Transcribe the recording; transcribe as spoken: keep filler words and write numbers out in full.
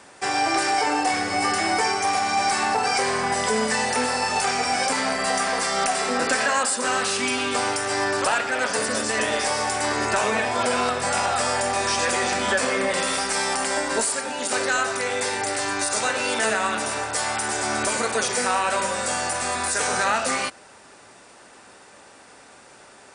A tak nás unáší várka naše cesty, tam je pořádná, už nevěříte vy. Poslední zlaťáky, schovaný na ráno, to protože Cháro se pořád